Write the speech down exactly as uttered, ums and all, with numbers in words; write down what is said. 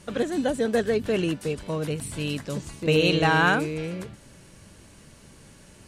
La presentación del rey Felipe, pobrecito. Sí. Pela.